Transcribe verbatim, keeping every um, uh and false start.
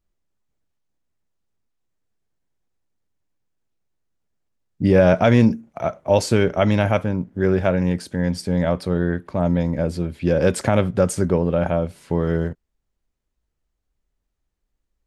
Yeah, I mean, I- also, I mean, I haven't really had any experience doing outdoor climbing as of yet. It's kind of that's the goal that I have for